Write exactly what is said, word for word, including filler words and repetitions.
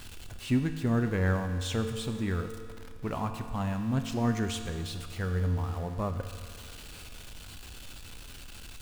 A cubic yard of air on the surface of the Earth would occupy a much larger space if carried a mile above it.